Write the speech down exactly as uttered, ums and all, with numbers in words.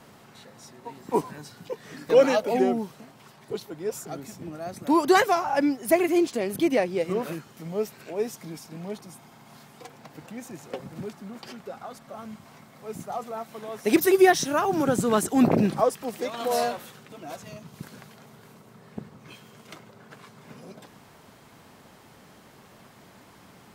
Gar nicht oh. Du hast vergessen. Okay, du, du einfach ähm, senkrecht hinstellen, das geht ja hier hin. Du musst alles, Chris, du musst das. Vergiss es, du musst die Luftfilter ausbauen, alles rauslaufen lassen. Da gibt es irgendwie einen Schrauben oder sowas unten. Auspuff weg mal.